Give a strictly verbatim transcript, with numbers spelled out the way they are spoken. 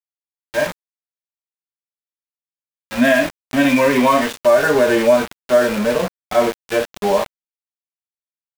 Okay? And then, depending where you want your spider, whether you want it to start in the middle, I would suggest you walk